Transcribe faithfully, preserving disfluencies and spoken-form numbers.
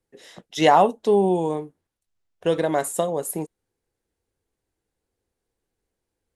de autoprogramação, assim.